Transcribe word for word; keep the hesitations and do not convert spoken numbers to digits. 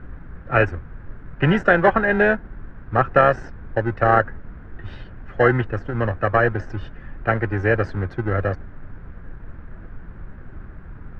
Also, genieß dein Wochenende, mach das, Hobbytag. Ich freue mich, dass du immer noch dabei bist. Ich danke dir sehr, dass du mir zugehört hast.